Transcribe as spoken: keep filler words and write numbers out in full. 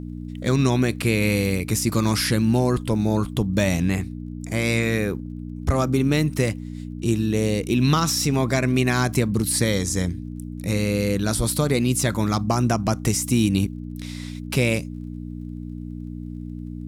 È un nome che, che si conosce molto molto bene. È probabilmente il, il Massimo Carminati abruzzese. E la sua storia inizia con la banda Battestini, che